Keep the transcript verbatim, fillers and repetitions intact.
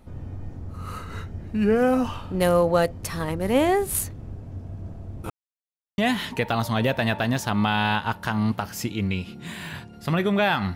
Yeah. Know what time it is? Ya, kita langsung aja tanya-tanya sama Akang taksi ini. Assalamualaikum, Kang.